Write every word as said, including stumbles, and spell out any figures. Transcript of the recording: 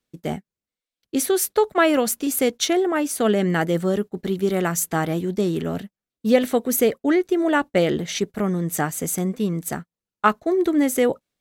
Iisus tocmai rostise cel mai solemn adevăr cu privire la starea iudeilor. El făcuse ultimul apel și pronunțase sentința. Acum Dumnezeu